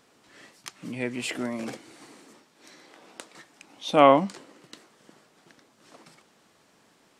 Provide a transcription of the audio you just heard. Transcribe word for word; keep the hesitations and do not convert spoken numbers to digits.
and you have your screen. So